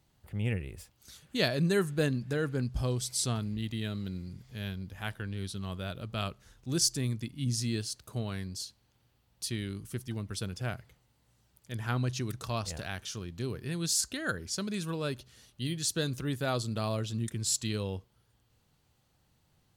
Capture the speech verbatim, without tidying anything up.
communities. Yeah, and there've been there have been posts on Medium and, and Hacker News and all that about listing the easiest coins to fifty-one percent attack and how much it would cost yeah. to actually do it. And it was scary. Some of these were like, you need to spend three thousand dollars and you can steal